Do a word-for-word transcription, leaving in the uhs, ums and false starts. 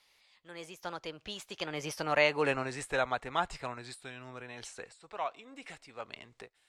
Non esistono tempistiche, non esistono regole, non esiste la matematica, non esistono i numeri nel sesso, però indicativamente